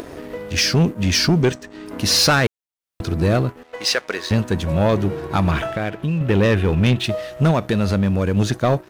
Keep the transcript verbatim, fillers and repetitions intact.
de Schubert, que sai dentro dela e se apresenta de modo a marcar indelevelmente não apenas a memória musical,